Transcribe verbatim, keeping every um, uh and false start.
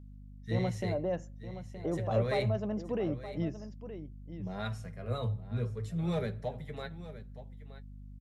Tem uma cena dessa? Tem uma cena. Eu, eu paro mais ou menos por aí. Isso. Mais ou menos por aí. Isso. Massa, cara. Não, Massa, meu, continua, velho. Top demais. Top demais.